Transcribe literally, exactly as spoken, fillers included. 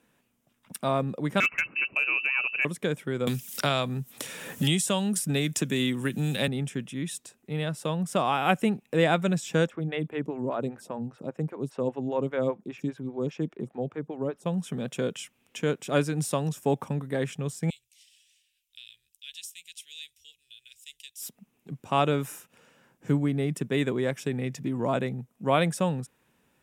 Um, we can't. I'll just go through them. Um, new songs need to be written and introduced in our songs. So I, I think the Adventist Church, we need people writing songs. I think it would solve a lot of our issues with worship if more people wrote songs from our church. Church, as in songs for congregational singing. Um, I just think it's really important, and I think it's part of who we need to be, that we actually need to be writing writing songs.